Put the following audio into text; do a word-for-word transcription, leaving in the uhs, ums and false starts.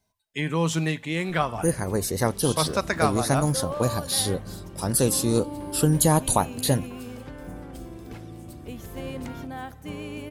威海卫学校旧址位于山东省威海市环翠区孙家团镇。